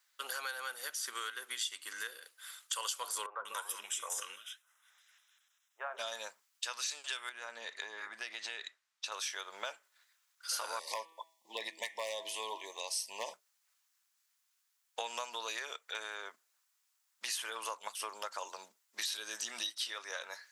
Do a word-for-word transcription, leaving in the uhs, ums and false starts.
Hemen hemen hepsi böyle bir şekilde çalışmak zorunda kalmış insanlar. Yani aynen. Çalışınca böyle hani e, bir de gece çalışıyordum ben. Sabah kalkmak, okula gitmek bayağı bir zor oluyordu aslında. Ondan dolayı e, bir süre uzatmak zorunda kaldım. Bir süre dediğim de iki yıl yani.